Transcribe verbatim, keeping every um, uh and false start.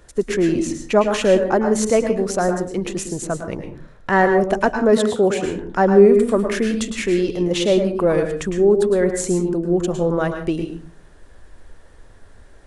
the trees, Jock showed unmistakable signs of interest in something, and with the utmost caution, I moved from tree to tree in the shady grove towards where it seemed the waterhole might be.